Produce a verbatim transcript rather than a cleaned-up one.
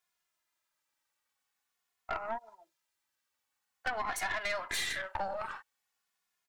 哦，那我好像还没有吃过。